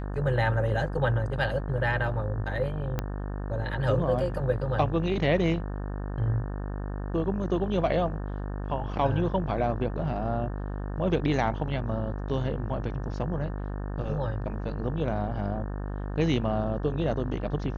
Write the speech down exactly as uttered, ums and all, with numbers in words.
Kiểu mình làm là vì lợi ích của mình rồi chứ không phải lợi ích người ta đâu mà mình phải gọi là ảnh Đúng hưởng tới rồi. cái công việc của mình. Ông cứ nghĩ thế đi. Ừ. Tôi cũng tôi cũng như vậy không? Hầu, hầu À, như không phải là việc đó hả, mỗi việc đi làm không nha, mà tôi hay mọi việc trong cuộc sống rồi đấy. đúng Ờ, rồi. cảm giác giống như là hả, cái gì mà tôi nghĩ là tôi bị cảm xúc chi